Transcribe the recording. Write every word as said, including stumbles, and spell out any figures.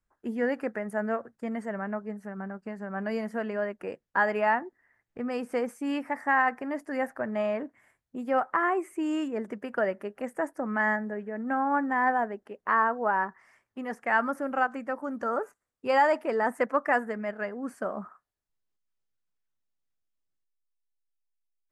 Y yo de que pensando, ¿quién es su hermano? ¿Quién es su hermano? ¿Quién es su hermano? Y en eso le digo de que, Adrián. Y me dice, sí, jaja, ¿qué no estudias con él? Y yo, ay, sí. Y el típico de que, ¿qué estás tomando? Y yo, no, nada, de que agua. Y nos quedamos un ratito juntos. Y era de que las épocas de me rehúso.